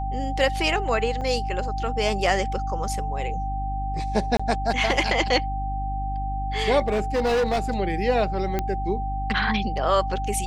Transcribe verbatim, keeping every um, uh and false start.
Mm, Prefiero morirme y que los otros vean ya después cómo se mueren. No, pero es que nadie más se moriría, solamente tú. Ay, no, porque si